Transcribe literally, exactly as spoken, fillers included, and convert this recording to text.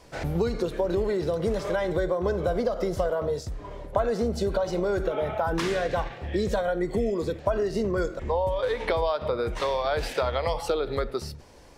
Võitlusspordihuvilised on kindlasti näinud võib-olla mõnda videot Instagramis. Palju sind siuke asi mõjutab, et ta on nii-öelda Instagrami kuulus, et palju sind mõjutab? No ikka vaatad, et no hästi, aga noh, selles mõttes